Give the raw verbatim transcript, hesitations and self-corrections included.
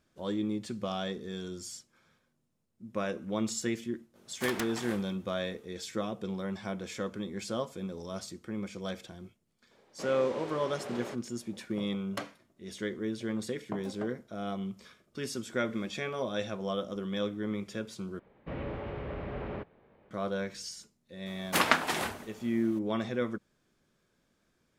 All you need to buy is buy one safety straight razor and then buy a strop and learn how to sharpen it yourself, and it will last you pretty much a lifetime. So overall, that's the differences between a straight razor and a safety razor. Um, please subscribe to my channel. I have a lot of other male grooming tips and products, and if you want to head over